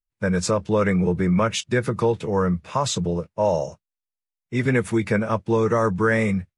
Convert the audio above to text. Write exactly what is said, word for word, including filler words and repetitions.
then its uploading will be much difficult or impossible at all. Even if we can upload our brain,